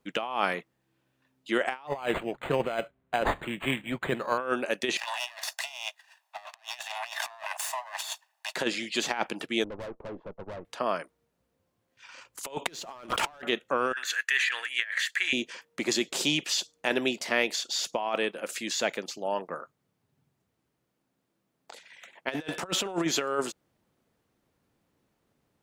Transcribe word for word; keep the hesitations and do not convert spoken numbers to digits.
you die, your allies will kill that S P G. You can earn additional X P uh, using recon at first because you just happen to be in the right place at the right time. Focus on target earns additional E X P because it keeps enemy tanks spotted a few seconds longer. And then personal reserves.